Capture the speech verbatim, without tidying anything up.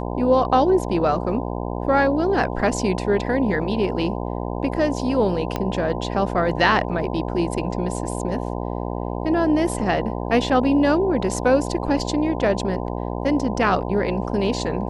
You will always be welcome, for I will not press you to return here immediately, because you only can judge how far that might be pleasing to Missus Smith. And on this head, I shall be no more disposed to question your judgment than to doubt your inclination.